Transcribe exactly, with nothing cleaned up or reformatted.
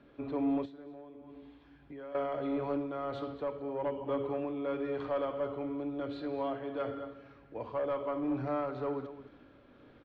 أنتم مسلمون. يا أيها الناس اتقوا ربكم الذي خلقكم من نفس واحدة وخلق منها زوجها